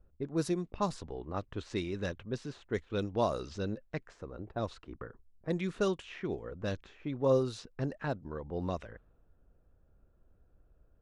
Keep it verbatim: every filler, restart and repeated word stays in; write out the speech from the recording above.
it was impossible not to see that Missus Strickland was an excellent housekeeper, and you felt sure that she was an admirable mother.